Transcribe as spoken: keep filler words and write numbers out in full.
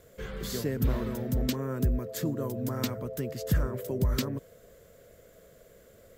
The sad murder on my mind and my two don't mind. I think it's time for a homicide.